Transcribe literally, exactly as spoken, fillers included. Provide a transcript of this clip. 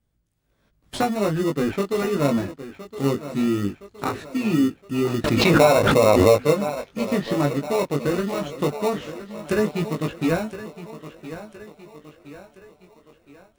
Ψάχνοντας λίγο περισσότερο είδαμε ότι αυτή η ελιπτική χάραξη των ραβδόσεων είχε σημαντικό αποτέλεσμα στο πώς τρέχει η φωτοσκιά